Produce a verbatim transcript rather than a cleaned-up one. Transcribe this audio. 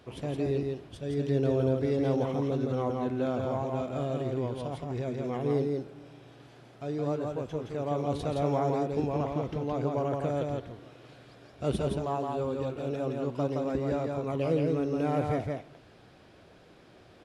سيدنا ونبينا محمد بن عبد الله وعلى آله وصحبه أجمعين. أيها الأخوة الكرام، السلام عليكم ورحمة الله وبركاته. أسأل الله عز وجل أن يرزقني وإياكم العلم النافع